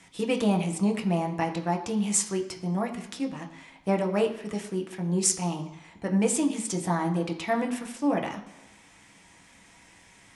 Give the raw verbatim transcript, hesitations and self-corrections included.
He began his new command by directing his fleet to the north of Cuba, there to wait for the fleet from New Spain, but missing his design, they determined for Florida.